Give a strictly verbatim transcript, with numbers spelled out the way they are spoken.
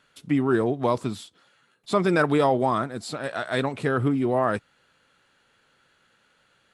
be real. Wealth is something that we all want. It's I, I don't care who you are.